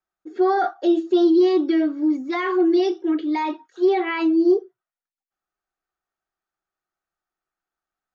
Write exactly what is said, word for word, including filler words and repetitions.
Il faut essayer de vous armer contre la tyrannie.